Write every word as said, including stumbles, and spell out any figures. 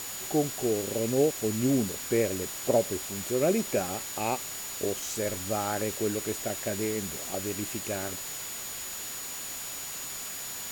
concorrono, ognuno per le proprie funzionalità, a osservare quello che sta accadendo, a verificare